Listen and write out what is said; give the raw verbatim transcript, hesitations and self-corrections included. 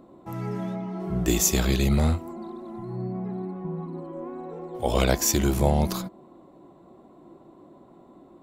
Desserrez les mains. Relaxez le ventre.